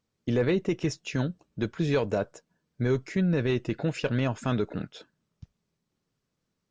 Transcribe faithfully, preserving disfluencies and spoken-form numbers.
Il avait été question de plusieurs dates, mais aucune n'avait été confirmée en fin de compte.